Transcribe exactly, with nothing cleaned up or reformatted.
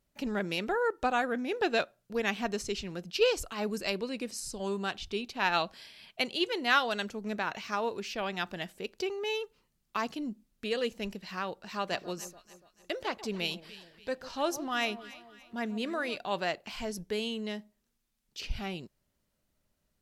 can remember, but I remember that when I had the session with Jess, I was able to give so much detail. And even now when I'm talking about how it was showing up and affecting me, I can barely think of how, how that was impacting me, because my my memory of it has been changed.